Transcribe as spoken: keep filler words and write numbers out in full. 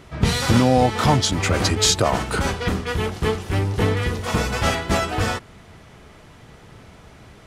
nor concentrated stock.